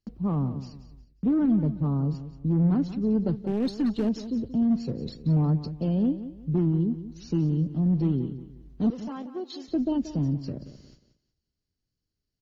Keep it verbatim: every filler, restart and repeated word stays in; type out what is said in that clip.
Pause. During the pause, you must read the four suggested answers marked A, B, C, and D, and decide which is the best answer.